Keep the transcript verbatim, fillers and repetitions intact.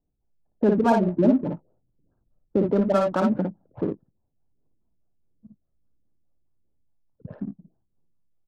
El tema del tiempo. El tiempo no alcanza. Sí.